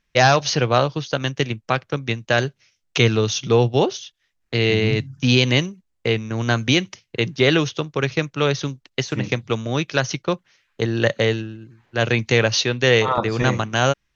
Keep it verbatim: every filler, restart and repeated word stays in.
se ha observado justamente el impacto ambiental que los lobos eh, uh-huh. tienen en un ambiente. En Yellowstone, por ejemplo, es un, es un sí. ejemplo muy clásico, el, el, la reintegración de, ah, de una sí. manada